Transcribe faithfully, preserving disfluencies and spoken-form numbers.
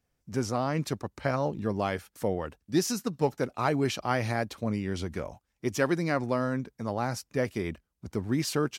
designed to propel your life forward. This is the book that I wish I had twenty years ago. It's everything I've learned in the last decade with the research,